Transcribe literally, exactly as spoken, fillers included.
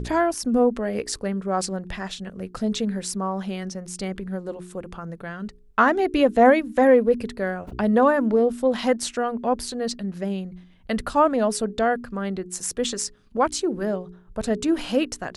"Charles Mowbray!" exclaimed Rosalind passionately, clenching her small hands and stamping her little foot upon the ground. "I may be a very, very wicked girl. I know I am wilful, headstrong, obstinate, and vain. And call me also dark-minded, suspicious, what you will, but I do hate that